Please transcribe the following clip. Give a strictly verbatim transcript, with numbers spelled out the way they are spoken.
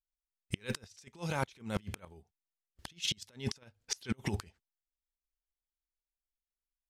Jedete s cyklohráčkem na výpravu. Příští stanice Středokluky.